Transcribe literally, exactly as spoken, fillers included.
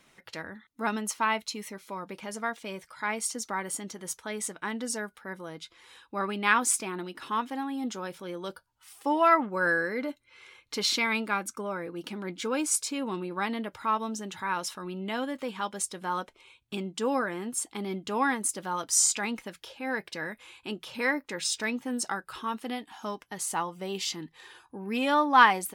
Romans five, two through four, because of our faith, Christ has brought us into this place of undeserved privilege where we now stand and we confidently and joyfully look forward to sharing God's glory. We can rejoice too when we run into problems and trials, for we know that they help us develop endurance, and endurance develops strength of character, and character strengthens our confident hope of salvation. Realize